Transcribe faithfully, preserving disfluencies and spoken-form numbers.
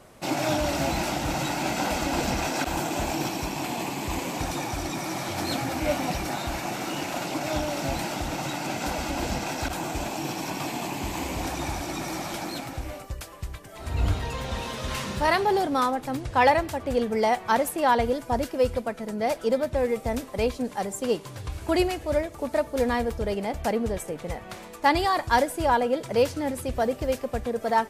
பெரம்பலூர் மாவட்டம் களரம்பட்டியில் உள்ள அரிசி ஆலையில் பதுக்கி வைக்கப்பட்டிருந்த இருபத்தேழு டன் ரேஷன் அரிசியை குடிமைப்பொருள் குற்றப்புலனாய்வு துறையினர் பறிமுதல் செய்தனர். தனியார் அரிசி ஆலையில் ரேஷன் அரிசி பதுக்கி வைக்கப்பட்டிருப்பதாக